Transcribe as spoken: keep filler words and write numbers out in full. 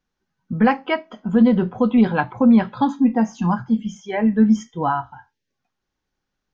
Blackett venait de produire la première transmutation artificielle de l'histoire.